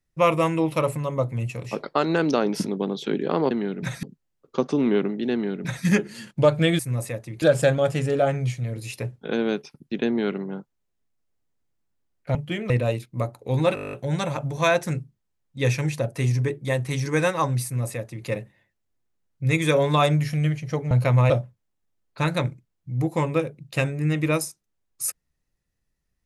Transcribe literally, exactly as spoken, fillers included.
Bardağın dolu tarafından bakmaya çalış. Bak annem de aynısını bana söylüyor ama bilmiyorum. Katılmıyorum, bilemiyorum. Bak ne güzel nasihat. Güzel, Selma teyzeyle aynı düşünüyoruz işte. Evet, bilemiyorum ya. Mutluyum da hayır hayır. Bak onlar onlar ha- bu hayatın yaşamışlar. Tecrübe yani tecrübeden almışsın nasihati bir kere. Ne güzel, onunla aynı düşündüğüm için çok kankam hala. Kankam bu konuda kendine biraz